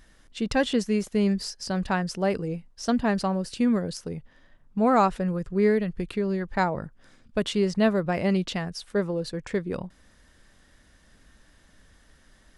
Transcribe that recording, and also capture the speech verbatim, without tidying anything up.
She touches these themes sometimes lightly, sometimes almost humorously, more often with weird and peculiar power, but she is never by any chance frivolous or trivial.